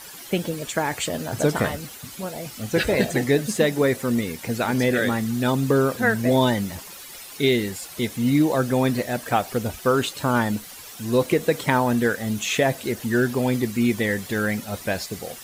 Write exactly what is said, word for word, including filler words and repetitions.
thinking attraction at That's the okay. time. When I That's okay. It's a good segue for me because I made great. it my number Perfect. one is if you are going to Epcot for the first time, look at the calendar and check if you're going to be there during a festival.